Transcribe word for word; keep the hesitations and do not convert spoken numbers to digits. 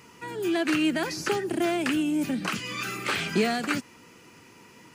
La vida sonreír y a